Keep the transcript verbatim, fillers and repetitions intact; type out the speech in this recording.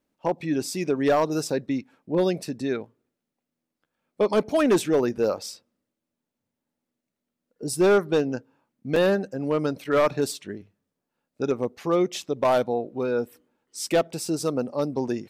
help you to see the reality of this, I'd be willing to do. But my point is really this, is there have been men and women throughout history that have approached the Bible with skepticism and unbelief.